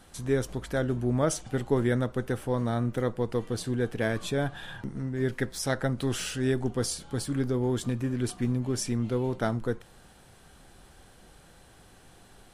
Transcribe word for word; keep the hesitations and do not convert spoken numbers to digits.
Dėjęs plokštelių bumas, pirkau vieną patefoną, antrą, po to pasiūlė trečią ir, kaip sakant, už, jeigu pas, pasiūlydavau už nedidelius pinigus, imdavau tam, kad